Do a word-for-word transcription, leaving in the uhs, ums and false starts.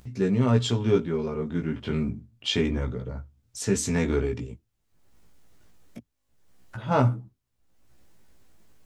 kilitleniyor, açılıyor diyorlar o gürültünün şeyine göre. Sesine göre diyeyim. Ha,